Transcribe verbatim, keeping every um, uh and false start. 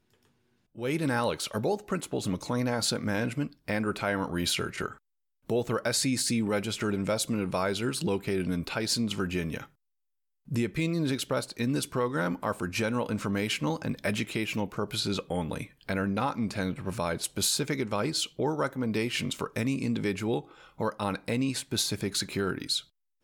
Wade and Alex are both principals in McLean Asset Management and Retirement Researcher. Both are S E C-registered investment advisors located in Tysons, Virginia. The opinions expressed in this program are for general informational and educational purposes only and are not intended to provide specific advice or recommendations for any individual or on any specific securities.